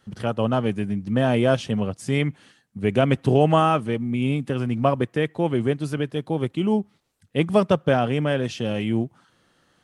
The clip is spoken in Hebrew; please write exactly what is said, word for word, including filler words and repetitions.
בתחילת העונה, ונדמה היה שהם רצים, וגם את רומא, ומאינטר זה נגמר בטקו, ויובנטוס זה בטקו, וכאילו, אין כבר את הפערים האלה שהיו,